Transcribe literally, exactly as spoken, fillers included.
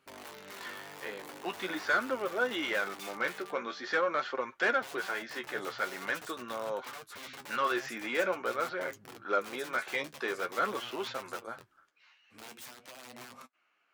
eh, utilizando, ¿verdad? Y al momento cuando se hicieron las fronteras, pues ahí sí que los alimentos no, no decidieron, ¿verdad? O sea, la misma gente, ¿verdad? Los usan, ¿verdad?